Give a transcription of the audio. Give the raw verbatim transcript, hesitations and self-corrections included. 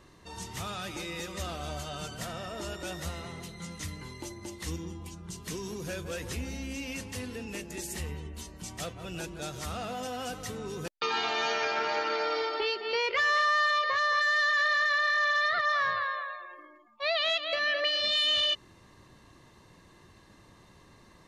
हाँ ये वादा रहा, तू तू है वही दिल ने जिसे अपना कहा, तू है